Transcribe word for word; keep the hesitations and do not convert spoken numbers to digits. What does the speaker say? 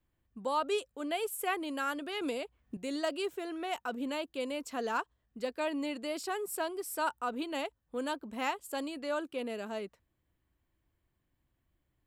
बॉबी उन्नैस सए निनानबे मे दिल्लगी फिल्ममे अभिनय कयने छलाह जकर निर्देशन सङ्ग सह अभिनय हुनक भाय सनी देओल कयने रहथि।